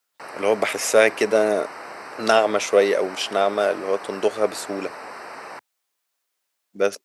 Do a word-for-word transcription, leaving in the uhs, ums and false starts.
اللي هو بحسها كده ناعمة شوية او مش ناعمة، اللي هو تندوخها بسهولة. بس